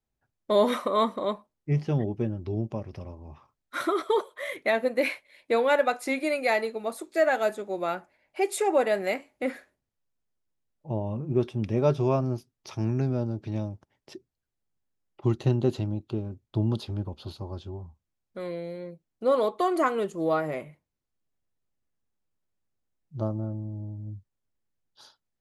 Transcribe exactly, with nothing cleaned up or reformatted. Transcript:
어, 어, 어. 일 점 오 배는 너무 빠르더라고. 야, 근데 영화를 막 즐기는 게 아니고 막 숙제라 가지고 막 해치워 버렸네. 어, 이거 좀 내가 좋아하는 장르면은 그냥 제- 볼 텐데 재밌게 너무 재미가 없었어가지고. 음, 넌 어떤 장르 좋아해? 나는